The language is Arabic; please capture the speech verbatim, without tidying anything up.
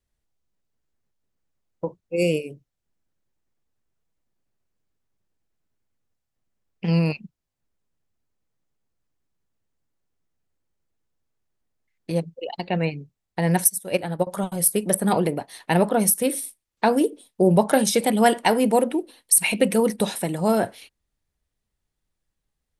اوكي. امم. يعني انا كمان، انا نفس السؤال، انا بكره الصيف، بس انا هقول لك بقى، انا بكره الصيف قوي وبكره الشتاء اللي هو القوي برضو، بس بحب الجو التحفه اللي هو